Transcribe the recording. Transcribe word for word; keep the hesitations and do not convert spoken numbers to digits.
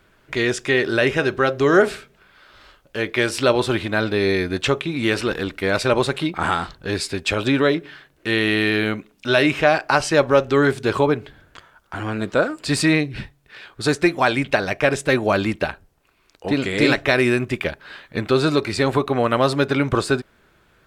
que es que la hija de Brad Dourif, eh, que es la voz original de, de Chucky y es la, el que hace la voz aquí, Ajá. este Charles D. Ray, eh, la hija hace a Brad Dourif de joven. ¿Ah, no, neta? Sí, sí. O sea, está igualita, la cara está igualita. Okay. Tiene, tiene la cara idéntica. Entonces lo que hicieron fue como nada más meterle un prostético